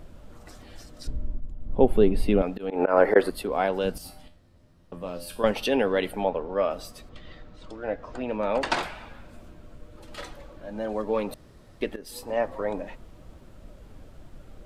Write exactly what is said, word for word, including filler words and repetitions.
Hopefully you can see what I'm doing now. Here's the two eyelets of uh, scrunched in already from all the rust. So we're going to clean them out. And then we're going to get this snap ring that